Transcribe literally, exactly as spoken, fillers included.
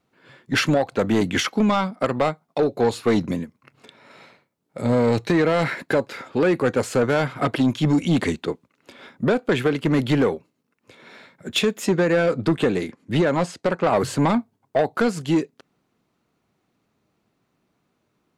išmoktą bejėgiškumą arba aukos vaidmenį. Tai yra, kad laikote save aplinkybių įkaitu. Bet pažvelkime giliau. Čia atsiveria du keliai. Vienas per klausimą, o kasgi